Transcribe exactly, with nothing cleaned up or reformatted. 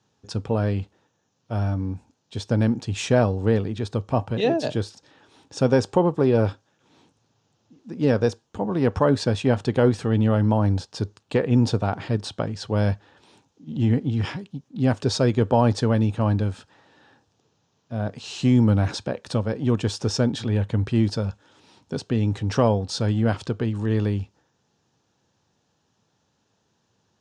to play um, just an empty shell, really, just a puppet. Yeah. It's just so there's probably a yeah, there's probably a process you have to go through in your own mind to get into that headspace where you you you have to say goodbye to any kind of uh, human aspect of it. You're just essentially a computer that's being controlled. So you have to be really